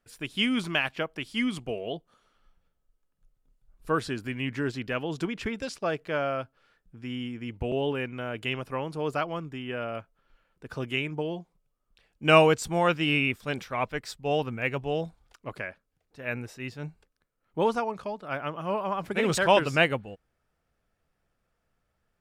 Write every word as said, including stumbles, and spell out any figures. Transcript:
It's the Hughes matchup, the Hughes Bowl versus the New Jersey Devils. Do we treat this like uh, the the bowl in uh, Game of Thrones? What was that one? The uh, the Clegane Bowl? No, it's more the Flint Tropics Bowl, the Mega Bowl. Okay. To end the season. What was that one called? I, I'm, I'm forgetting. I think it was characters. called the Mega Bowl.